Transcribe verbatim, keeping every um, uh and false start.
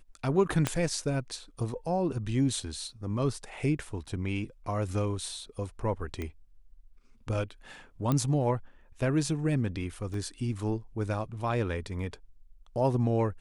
I will confess that of all abuses, the most hateful to me are those of property. But, once more, there is a remedy for this evil without violating it, all the more